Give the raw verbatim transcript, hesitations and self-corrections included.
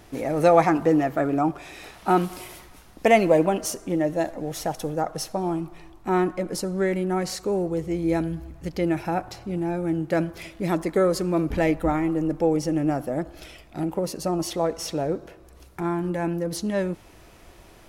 Yeah, although I hadn't been there very long. Um, but anyway, once, you know, that all settled, that was fine. And it was a really nice school with the um, the dinner hut, you know, and um, you had the girls in one playground and the boys in another. And of course, it's on a slight slope, and um, there was no